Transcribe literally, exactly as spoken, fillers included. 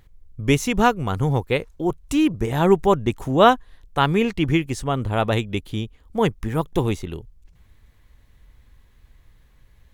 বেছিভাগ মানুহকে অতি বেয়া ৰূপত দেখুওৱা তামিল টিভিৰ কিছুমান ধাৰাবাহিক দেখি মই বিৰক্ত হৈছিলোঁ।